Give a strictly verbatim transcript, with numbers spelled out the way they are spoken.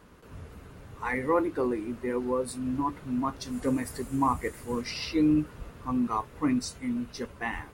Ironically, there was not much domestic market for Shin Hanga prints in Japan.